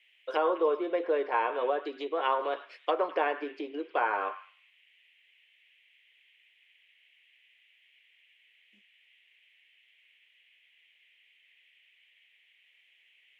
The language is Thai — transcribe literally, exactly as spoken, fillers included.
เขาโดยที่ไม่เคยถามหรอกว่าจริงๆเขาเอามาเขาต้องการจริงๆหรือเปล่า